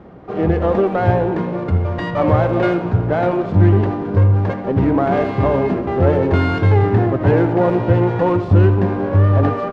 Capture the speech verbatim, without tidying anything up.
Any other man, I might live down the street, and you might call me friend. But there's one thing for certain, and it's